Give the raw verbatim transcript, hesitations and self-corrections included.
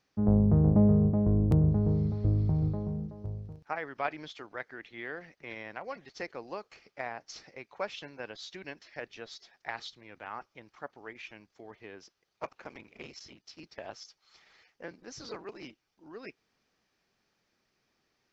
Hi everybody, Mister Record here, and I wanted to take a look at a question that a student had just asked me about in preparation for his upcoming A C T test. And this is a really, really